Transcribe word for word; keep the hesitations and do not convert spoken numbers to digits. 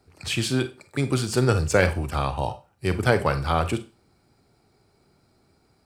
其实并不是真的很在乎他，也不太管他，就